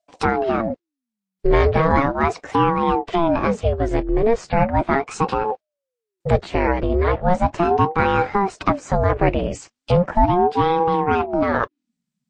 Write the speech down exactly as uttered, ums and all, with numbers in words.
Daniel. Mandela was clearly in pain as he was administered with oxygen. The charity night was attended by a host of celebrities, including Jamie Redknapp.